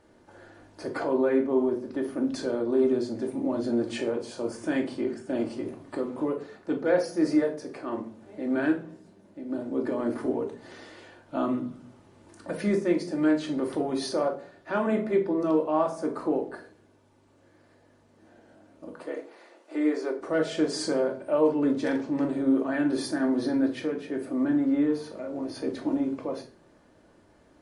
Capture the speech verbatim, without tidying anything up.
to co-labor with the different uh, leaders and different ones in the church. So thank you, thank you. The best is yet to come. Amen? Amen. We're going forward. Um, a few things to mention before we start. How many people know Arthur Cook? Okay. He is a precious uh, elderly gentleman who I understand was in the church here for many years. I want to say twenty plus.